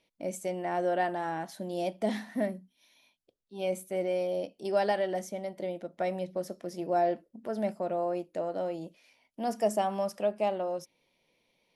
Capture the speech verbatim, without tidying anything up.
este, adoran a su nieta. Y, este, de igual la relación entre mi papá y mi esposo, pues igual, pues mejoró y todo, y nos casamos creo que a los